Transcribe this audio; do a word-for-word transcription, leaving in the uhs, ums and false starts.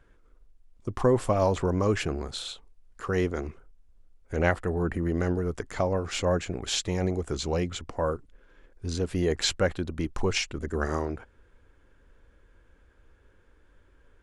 The profiles were motionless, craven, and afterward he remembered that the color sergeant was standing with his legs apart, as if he expected to be pushed to the ground.